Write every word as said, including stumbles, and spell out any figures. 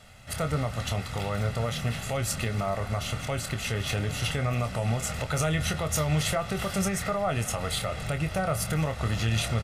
Wtedy na początku wojny to właśnie polski naród, nasze polskie przyjaciele przyszli nam na pomoc, pokazali przykład całemu światu i potem zainspirowali cały świat. Tak i teraz, w tym roku widzieliśmy